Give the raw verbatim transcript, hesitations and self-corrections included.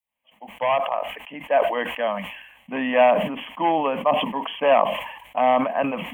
bypass to keep that work going. The uh, the school at Muswellbrook South um, and the